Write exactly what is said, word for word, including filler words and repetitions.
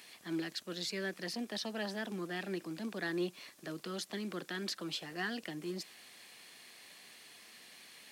amb l'exposició de tres-centes obres d'art modern i contemporani d'autors tan importants com Chagall, Kandinsky,